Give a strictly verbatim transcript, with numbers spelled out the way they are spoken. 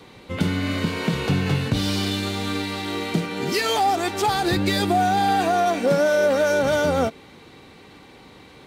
You ought to try to give her